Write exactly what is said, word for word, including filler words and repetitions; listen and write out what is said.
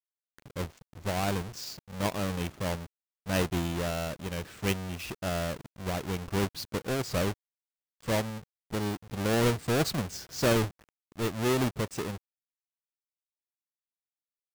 of violence, not only from maybe uh, you know fringe uh, right-wing groups, but also from the, the law enforcement. So it really puts it in